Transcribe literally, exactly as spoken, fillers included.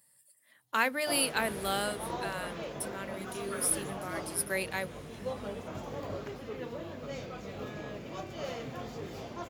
I really I love, um, Tamana Renew, Stephen Barnes is great, I